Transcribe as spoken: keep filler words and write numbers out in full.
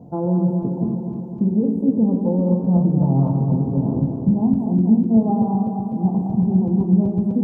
Auristiku. desítého poloroka bývala otevřena. Dnes jsem musela na ostrhu